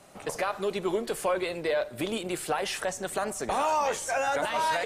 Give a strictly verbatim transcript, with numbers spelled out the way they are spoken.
Es gab nur die berühmte Folge, in der Willi in die fleischfressende Pflanze gegangen ist. Oh,